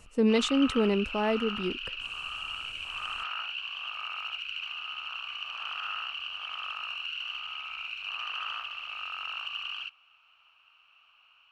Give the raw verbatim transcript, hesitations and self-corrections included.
Submission to an implied rebuke.